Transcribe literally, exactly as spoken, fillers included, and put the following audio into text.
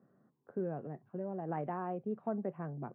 คืออะไรเขาเรียกว่าอะไรรายได้ที่ค่อนไปทางแบบ